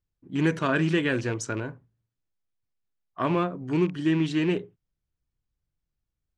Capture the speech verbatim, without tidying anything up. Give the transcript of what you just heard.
Yine tarihle geleceğim sana. Ama bunu bilemeyeceğini